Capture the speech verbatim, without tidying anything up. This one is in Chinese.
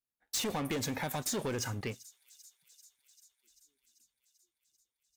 七环变成开发智慧的场景。